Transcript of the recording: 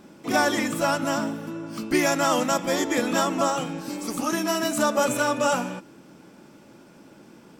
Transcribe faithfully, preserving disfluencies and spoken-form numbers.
Kali sana, pia naona pay bill number sufuri nane saba saba.